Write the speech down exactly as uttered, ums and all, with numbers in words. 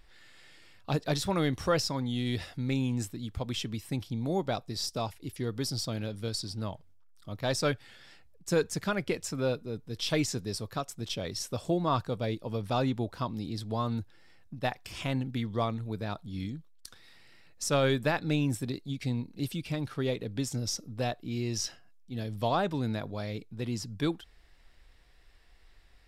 I, I just want to impress on you means that you probably should be thinking more about this stuff if you're a business owner versus not. Okay, so to, to kind of get to the, the, the chase of this, or cut to the chase, the hallmark of a, of a valuable company is one that can be run without you. So that means that it, you can, if you can create a business that is, you know, viable in that way, that is built